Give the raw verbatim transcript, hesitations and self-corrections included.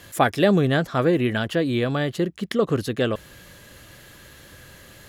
फाटल्या म्हयन्यांत हांवें रिणाच्या ईएमआयाचेर कितलो खर्च केलो?